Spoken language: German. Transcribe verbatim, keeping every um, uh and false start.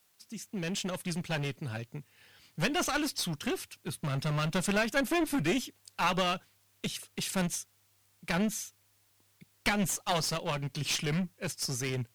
lustigsten Menschen auf diesem Planeten halten. Wenn das alles zutrifft, ist Manta Manta vielleicht ein Film für dich, aber ich, ich fand's ganz, ganz außerordentlich schlimm, es zu sehen.